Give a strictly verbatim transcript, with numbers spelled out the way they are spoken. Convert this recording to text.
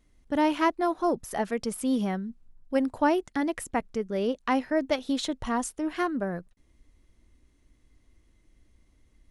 But I had no hopes ever to see him, when quite unexpectedly I heard that he should pass through Hamburg.